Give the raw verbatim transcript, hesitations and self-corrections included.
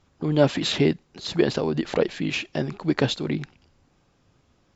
Nonya Fish Head Sweet and Sour Deep Fried Fish and Kuih Kasturi